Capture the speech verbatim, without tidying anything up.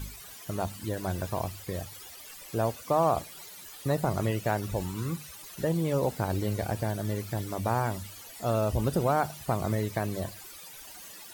สำหรับเยอรมันและก็ออสเตรียแล้วก็ในฝั่งอเมริกันผมได้มีโอกาสเรียนกับอาจารย์อเมริกันมาบ้างเออผมรู้สึกว่าฝั่งอเมริกันเนี่ย